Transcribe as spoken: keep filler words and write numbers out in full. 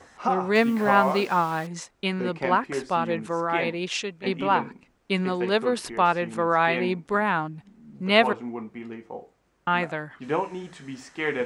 The rim round the eyes in the black-spotted variety should be black. In the liver-spotted variety, brown. Never wouldn't be lethal. Either. You don't need to be scared